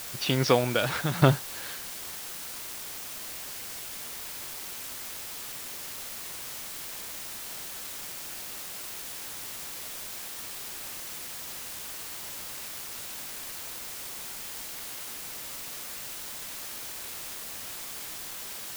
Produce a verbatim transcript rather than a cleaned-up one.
轻松的。